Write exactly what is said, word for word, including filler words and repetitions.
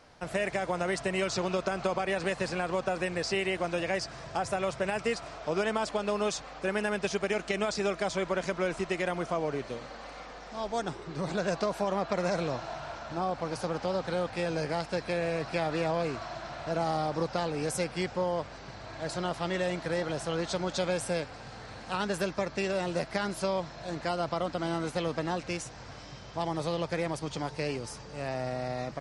Cerca, cuando habéis tenido el segundo tanto varias veces en las botas de En-Nesyri, cuando llegáis hasta los penaltis, ¿o duele más cuando uno es tremendamente superior, que no ha sido el caso hoy, por ejemplo, del City, que era muy favorito? No, bueno, duele de todas formas perderlo. No, porque sobre todo creo que el desgaste que, que había hoy era brutal, y ese equipo es una familia increíble. Se lo he dicho muchas veces antes del partido, en el descanso, en cada parón, también antes de los penaltis. Vamos, nosotros lo queríamos mucho más que ellos. Eh,